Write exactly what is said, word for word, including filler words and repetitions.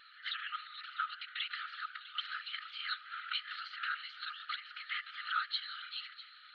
Crveno-Murnav ti britanska pomorska agencija. Pet so se danes torej ukrajinske vece vračajo od njih.